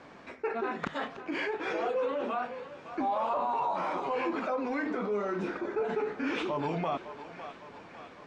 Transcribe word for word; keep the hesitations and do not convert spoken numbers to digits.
Claro que não vai. Oh, o maluco tá muito gordo. Falou, mano.